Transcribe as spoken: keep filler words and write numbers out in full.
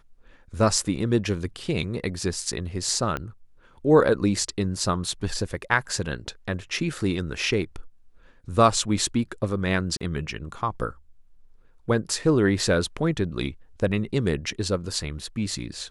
Thus the image of the king exists in his son, or at least in some specific accident, and chiefly in the shape. Thus we speak of a man's image in copper. Whence Hilary says pointedly that an image is of the same species.